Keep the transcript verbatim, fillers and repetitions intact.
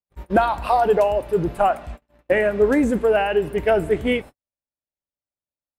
not hot at all to the touch. And the reason for that is because the heat